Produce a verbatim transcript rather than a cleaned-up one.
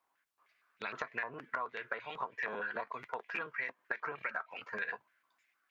หลังจากนั้นเราเดินไปห้องของเธอและค้นพบเครื่องเพชรและเครื่องประดับของเธอ